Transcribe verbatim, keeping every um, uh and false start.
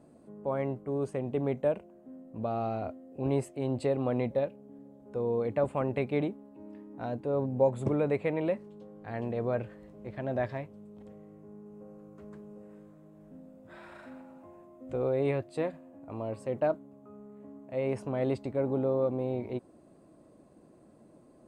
Point two centimetre বা উনিশ ইঞ্চের monitor, তো এটাও ফন্টেকেরই। তো বক্সগুলো দেখে নিলে, অ্যান্ড এবার এখানে দেখায়। তো এই হচ্ছে আমার সেট আপ। এই স্মাইলি স্টিকারগুলো আমি এই